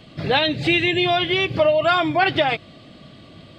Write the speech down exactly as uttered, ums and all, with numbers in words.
Nancy दी नहीं हो जी, programme बढ़ जाए।